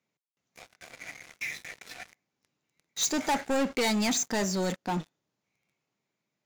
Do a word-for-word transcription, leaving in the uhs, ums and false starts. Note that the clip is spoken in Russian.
что такое пионерская зорька?